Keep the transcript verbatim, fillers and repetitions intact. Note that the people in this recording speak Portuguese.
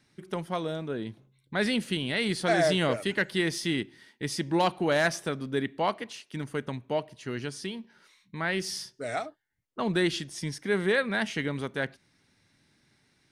que estão falando aí. Mas enfim, é isso, Alezinho. É, fica aqui esse, esse bloco extra do Daily Pocket, que não foi tão pocket hoje assim, mas é. Não deixe de se inscrever, né? Chegamos até aqui.